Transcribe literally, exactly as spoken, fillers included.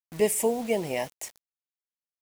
befogenhet